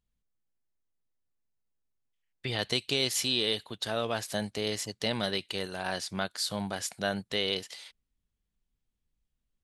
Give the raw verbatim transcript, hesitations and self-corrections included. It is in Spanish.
Fíjate que sí, he escuchado bastante ese tema de que las Mac son bastante